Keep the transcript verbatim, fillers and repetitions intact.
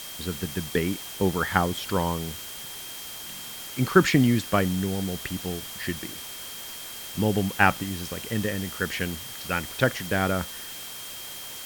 of the debate over how strong encryption used by normal people should be. Mobile app that uses like end-to-end encryption designed to protect your data.